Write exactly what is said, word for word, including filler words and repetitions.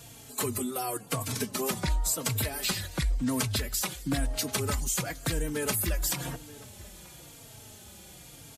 कोई बुलाओ डॉक्टर को, सब कैश नो चेक्स, मैं चुप रहूं स्वैग करे मेरा फ्लेक्स।